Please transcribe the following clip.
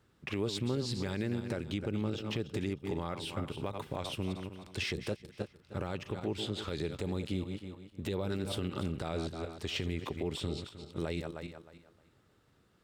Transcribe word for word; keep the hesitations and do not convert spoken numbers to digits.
ریوس منٛز میانٮ۪ن ترغیبن منٛز چھےٚ دلیپ کمار سُنٛد وقف آسُن تہٕ شدت، راج کپور سٕنٛز حٲضر دٮ۪مٲغی، دیوانند سُنٛد انداز تہٕ شمی کپور سٕنٛز لَیہِ۔